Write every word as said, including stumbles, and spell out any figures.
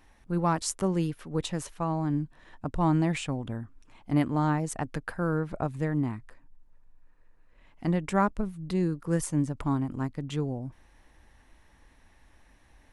We watch the leaf which has fallen upon their shoulder, and it lies at the curve of their neck. And a drop of dew glistens upon it like a jewel.